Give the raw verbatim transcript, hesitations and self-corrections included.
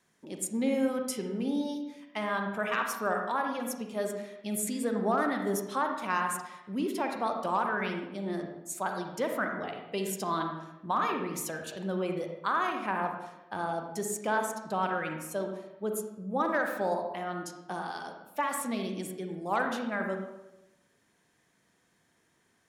It's new to me and perhaps for our audience because in season one of this podcast, we've talked about daughtering in a slightly different way based on my research and the way that I have uh, discussed daughtering. So what's wonderful and uh, fascinating is enlarging our vocabulary